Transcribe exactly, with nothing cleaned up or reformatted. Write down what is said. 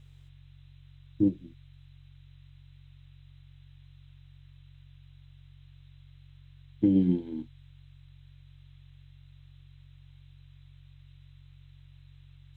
Hı hı. Hımm.